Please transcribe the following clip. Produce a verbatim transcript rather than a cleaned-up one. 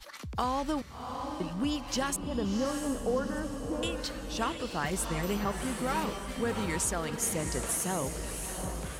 All the we just hit a million orders each. Shopify's there to help you grow. Whether you're selling scented soap